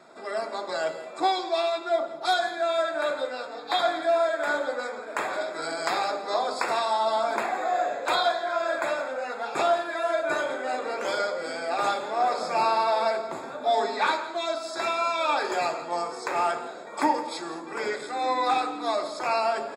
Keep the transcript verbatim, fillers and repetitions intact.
Kullandım ay ay ay ay arkadaşlar. Ay ay ay ay arkadaşlar. O yakmasa yakmasa. Kuchu bricho arkadaşlar.